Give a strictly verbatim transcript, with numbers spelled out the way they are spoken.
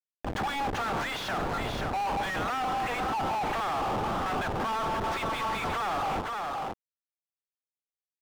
Twin transition of the last eight football club and the first C P C club.